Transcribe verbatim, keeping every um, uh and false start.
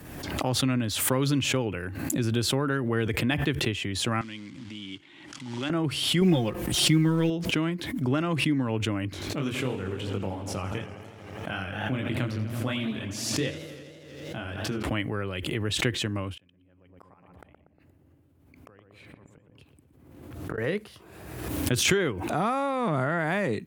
also known as frozen shoulder, is a disorder where the connective tissue surrounding the glenohumeral joint, glenohumeral joint of the shoulder, which is the ball and socket, uh, when it becomes inflamed and stiff uh, to the point where like it restricts your motion. You have like chronic pain. Break or fake? Break? That's true. Oh, all right.